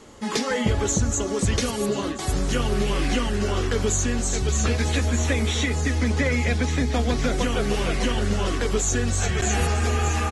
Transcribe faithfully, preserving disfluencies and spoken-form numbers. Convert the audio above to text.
Ever since I was a young one, young one, young one. Ever since, ever since, it's just the same shit, different day. Ever since I was a young one, young one. Ever since.